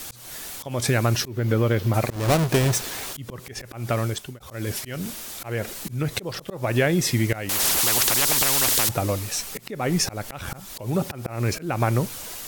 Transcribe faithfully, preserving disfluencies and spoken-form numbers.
cómo se llaman sus vendedores más relevantes y por qué ese pantalón es tu mejor elección. A ver, no es que vosotros vayáis y digáis, me gustaría comprar unos pantalones. Es que vais a la caja con unos pantalones en la mano